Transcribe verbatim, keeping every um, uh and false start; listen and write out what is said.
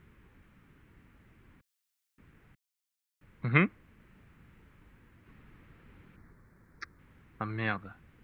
Mhm. Ah merde.